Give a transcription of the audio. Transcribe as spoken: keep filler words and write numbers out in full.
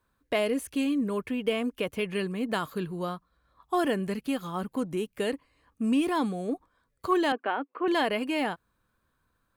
Paris کے Notre Dame cathedral میں داخل ہوا اور اندر کے غار کو دیکھ کر میرا منہ کھلا کا کھلا رہ گیا۔